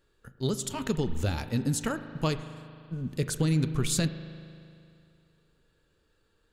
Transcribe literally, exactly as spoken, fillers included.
Let's talk about that and, and start by explaining the percent